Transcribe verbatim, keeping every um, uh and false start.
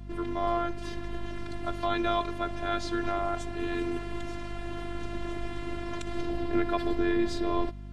Vermont. I find out if I pass or not in in a couple days, so